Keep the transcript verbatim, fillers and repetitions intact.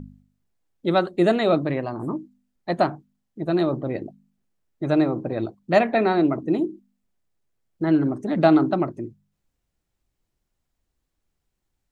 ಇವಾಗ ಇದನ್ನ ಇವಾಗ ಬರೆಯಲ್ಲ ನಾನು, ಆಯ್ತಾ? ಇದನ್ನ ಇವಾಗ ಬರೆಯಲ್ಲ ಇದನ್ನ ಇವಾಗ ಬರೆಯಲ್ಲ ಡೈರೆಕ್ಟ್ ಆಗಿ ನಾನೇನ್ ಮಾಡ್ತೀನಿ ನಾನೇನ್ ಮಾಡ್ತೀನಿ ಡನ್ ಅಂತ ಮಾಡ್ತೀನಿ.